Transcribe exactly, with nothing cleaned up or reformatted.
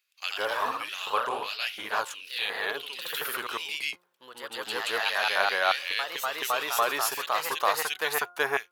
اگر ہم ملاوٹوں والا ہیرا سنتے ہیں تو مجھے فکر ہوگی. مجھے بتایا گیا کہ ہماری سفارش سے متاثر کر سکتے ہیں.